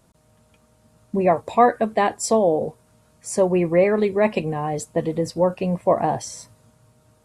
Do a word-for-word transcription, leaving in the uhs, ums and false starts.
We are part of that soul, so we rarely recognize that it is working for us.